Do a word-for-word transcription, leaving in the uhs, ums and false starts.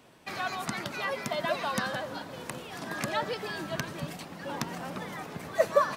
要落分，你现在是谁当守门人？你要去听你就去听。